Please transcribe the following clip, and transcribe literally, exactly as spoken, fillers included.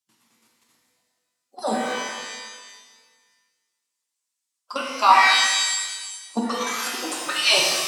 어, 그러니까. 어, 그- 그게